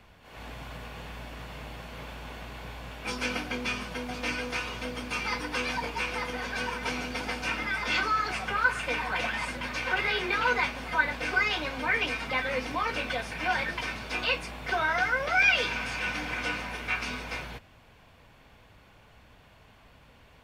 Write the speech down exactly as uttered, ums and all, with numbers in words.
Kellogg's Frosted Flakes, where they know that the fun of playing and learning together is more than just good. It's great!